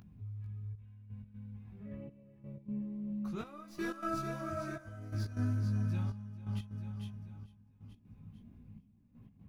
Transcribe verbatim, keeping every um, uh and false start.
Close your eyes.